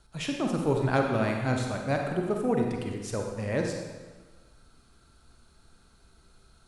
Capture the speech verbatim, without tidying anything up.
I should not have thought an outlying house like that could have afforded to give itself airs.